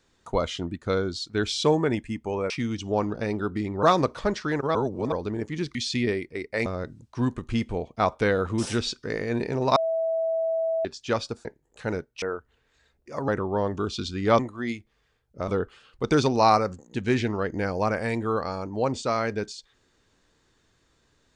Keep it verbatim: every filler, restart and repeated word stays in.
question, because there's so many people that choose one anger being around the country and around the world. I mean, if you just you see a, a, a group of people out there who just, and, and a lot, of it's just a kind of right or wrong versus the angry other. But there's a lot of division right now, a lot of anger on one side that's